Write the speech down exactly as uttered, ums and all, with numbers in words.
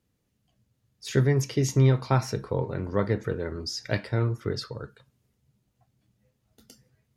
Stravinsky's neoclassical and rugged rhythms echo through his work.